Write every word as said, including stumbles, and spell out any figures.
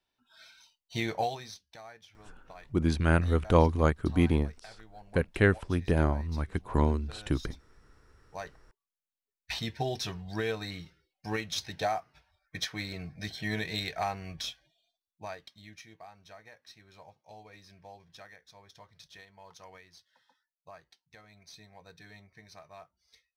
He always guides like, with his manner of dog-like obedience, got carefully down like a crone stooping. Like, people to really bridge the gap between the community and like YouTube and Jagex. He was always involved with Jagex, always talking to J-Mods, always like going, seeing what they're doing, things like that.